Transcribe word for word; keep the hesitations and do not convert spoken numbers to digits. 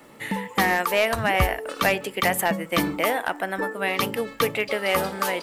വേഗം വഴറ്റിക്കിട്ടാൻ സാധ്യതയുണ്ട്. അപ്പം നമുക്ക് വേണമെങ്കിൽ ഉപ്പിട്ടിട്ട് വേഗം ഒന്ന്